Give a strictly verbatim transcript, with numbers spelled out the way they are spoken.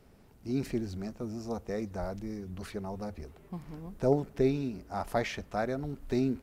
e, infelizmente, às vezes até a idade do final da vida. Uhum. Então, tem, a faixa etária não tem